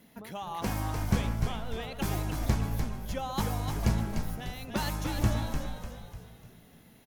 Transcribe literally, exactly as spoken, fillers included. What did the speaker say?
Car